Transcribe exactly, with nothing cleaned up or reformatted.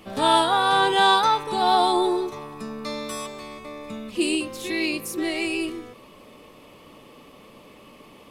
heart of gold, he treats me.